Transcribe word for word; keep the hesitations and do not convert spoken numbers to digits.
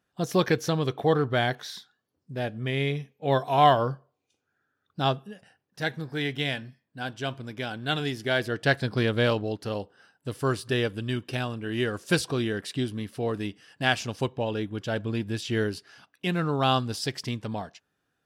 Let's look at some of the quarterbacks that may or are. Now, technically, again, not jumping the gun. None of these guys are technically available till the first day of the new calendar year, fiscal year, excuse me, for the National Football League, which I believe this year is in and around the sixteenth of March.